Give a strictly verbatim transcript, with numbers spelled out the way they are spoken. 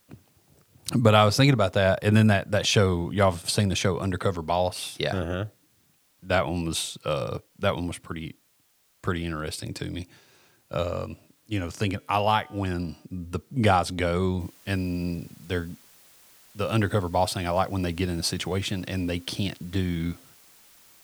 But I was thinking about that, and then that that show, y'all have seen the show Undercover Boss? Yeah, uh-huh. that one was uh, that one was pretty pretty interesting to me. Um, you know, thinking I like when the guys go and they're the undercover boss thing. I like when they get in a situation and they can't do